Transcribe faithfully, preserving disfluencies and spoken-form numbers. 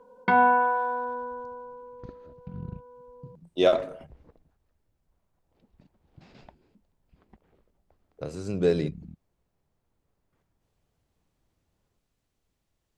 Ja, das ist in Berlin.